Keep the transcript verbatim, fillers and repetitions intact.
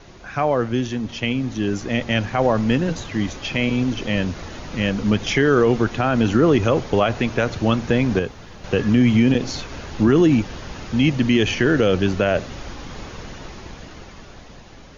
how our vision changes and, and how our ministries change and and mature over time is really helpful. I think that's one thing that, that new units really need to be assured of, is that